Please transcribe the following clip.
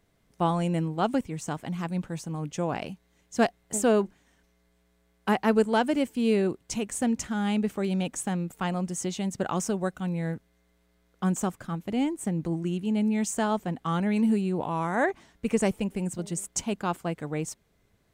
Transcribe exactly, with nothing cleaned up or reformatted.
falling in love with yourself and having personal joy. So, mm-hmm. so I, I would love it if you take some time before you make some final decisions, but also work on your on self-confidence and believing in yourself and honoring who you are, because I think things will just take off like a race